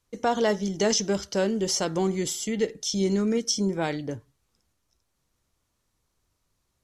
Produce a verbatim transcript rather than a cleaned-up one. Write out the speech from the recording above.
sépare la ville d'Ashburton de sa banlieue sud qui est nommée Tynwald.